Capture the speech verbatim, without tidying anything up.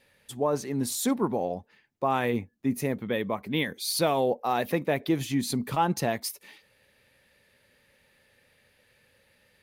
was in the Super Bowl by the Tampa Bay Buccaneers. So uh, I think that gives you some context.